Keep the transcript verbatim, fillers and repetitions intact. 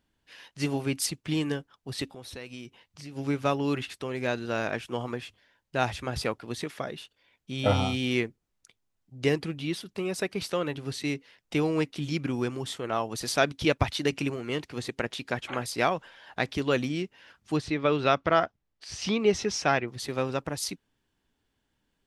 desenvolver disciplina, você consegue desenvolver valores que estão ligados a- às normas da arte marcial que você faz. Aham. E dentro disso tem essa questão, né, de você ter um equilíbrio emocional. Você sabe que a partir daquele momento que você pratica arte marcial, aquilo ali você vai usar para, se necessário, você vai usar para si